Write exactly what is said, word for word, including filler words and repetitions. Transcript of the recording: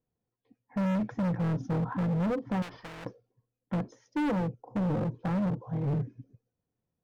Her mixing console had an old-fashioned but still cool final player.